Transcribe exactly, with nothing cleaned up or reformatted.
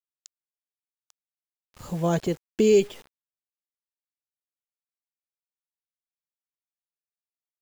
Хватит петь.